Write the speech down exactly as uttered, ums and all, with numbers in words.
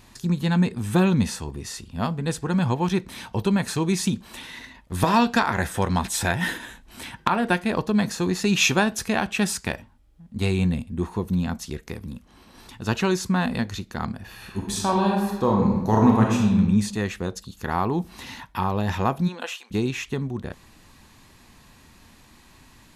s těmi dějinami velmi souvisí. Jo? My dnes budeme hovořit o tom, jak souvisí válka a reformace, ale také o tom, jak souvisejí švédské a české dějiny duchovní a církevní. Začali jsme, jak říkáme, v Uppsale, v tom korunovačním místě švédských králů, ale hlavním naším dějištěm bude